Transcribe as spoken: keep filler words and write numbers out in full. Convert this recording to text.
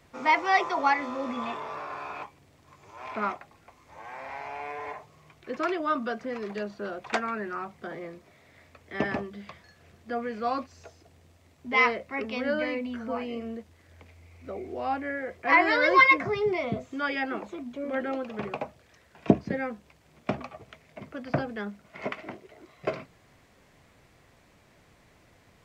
But I feel like the water's holding it. Stop. It's only one button, just a turn on and off button. And the results, that freaking really dirty cleaned water. The water. I, I really, really want to clean this. No, yeah, no. We're done with the video. Sit down. Put the stuff down.